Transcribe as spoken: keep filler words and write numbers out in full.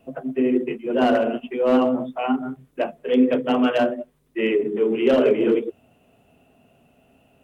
bastante deteriorada, no llegábamos a las treinta cámaras de seguridad o de video.